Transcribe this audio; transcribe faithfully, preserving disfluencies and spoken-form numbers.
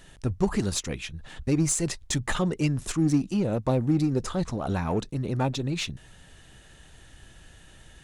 The book illustration may be said to come in through the ear by reading the title aloud in imagination.